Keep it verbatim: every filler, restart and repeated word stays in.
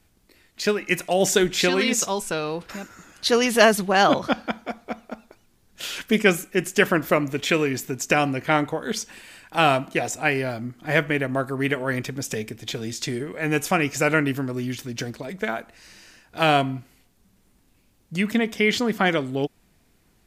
Chili. It's also Chili's. Chili's also. Yep. Chili's as well. Because it's different from the Chili's that's down the concourse. Um, yes, I um, I have made a margarita-oriented mistake at the Chili's too. And that's funny because I don't even really usually drink like that. Um, you can occasionally find a local